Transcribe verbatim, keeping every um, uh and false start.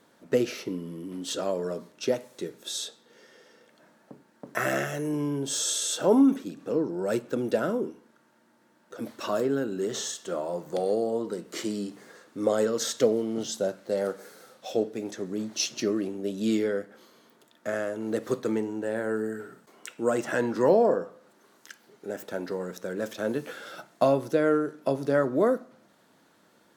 ambitions or objectives. And some people write them down, compile a list of all the key milestones that they're hoping to reach during the year, and they put them in their right-hand drawer, left-hand drawer if they're left-handed, of their of their work